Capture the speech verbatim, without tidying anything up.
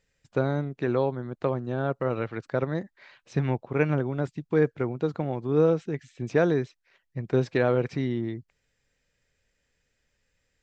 están que luego me meto a bañar para refrescarme, se me ocurren algunos tipos de preguntas como dudas existenciales. Entonces quería ver si